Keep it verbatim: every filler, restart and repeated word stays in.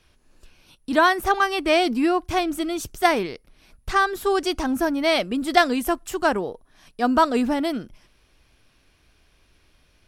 이러한 상황에 대해 뉴욕타임스는 십사일 탐 수오지 당선인의 민주당 의석 추가로 연방의회는